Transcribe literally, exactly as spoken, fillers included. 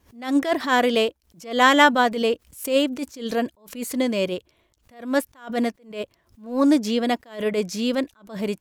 നംഗർഹാറിലെ ജലാലാബാദിലെ save the children ഓഫീസിനു നേരെ ധർമസ്ഥാപനത്തിന്റെ മൂന്ന് ജീവനക്കാരുടെ ജീവൻ അപഹരിച്ച